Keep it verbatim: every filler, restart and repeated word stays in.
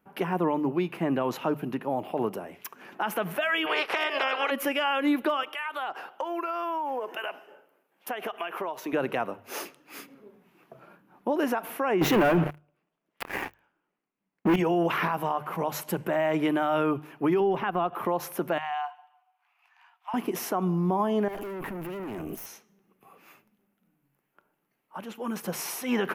gather on the weekend I was hoping to go on holiday. That's the very weekend I wanted to go, and you've got to gather. Oh no, I better take up my cross and go to gather. Well, there's that phrase, you know, we all have our cross to bear, you know. We all have our cross to bear. Like it's some minor inconvenience. I just want us to see the